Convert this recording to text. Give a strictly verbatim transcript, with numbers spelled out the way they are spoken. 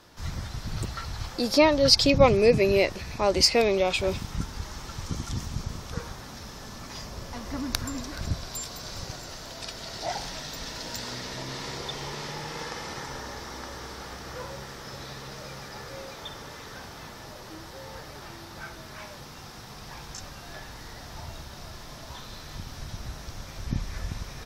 You can't just keep on moving it while he's coming, Joshua. I'm coming, coming.